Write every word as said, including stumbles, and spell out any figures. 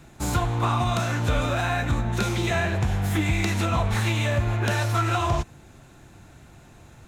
Sans parole de haine ou de miel, fille de l'encrier, lève l'eau.